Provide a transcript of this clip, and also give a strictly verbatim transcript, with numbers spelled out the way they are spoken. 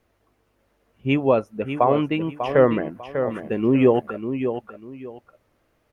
He was the founding chairman of the New York.